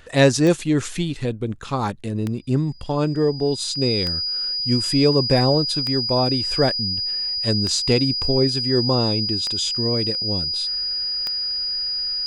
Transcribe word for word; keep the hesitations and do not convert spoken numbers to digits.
As if your feet had been caught in an imponderable snare, you feel the balance of your body threatened, and the steady poise of your mind is destroyed at once.